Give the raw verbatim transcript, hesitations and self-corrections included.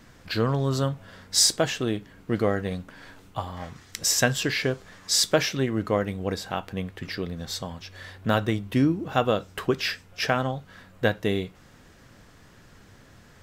journalism, especially regarding um, censorship, especially regarding what is happening to Julian Assange. Now they do have a Twitch channel that they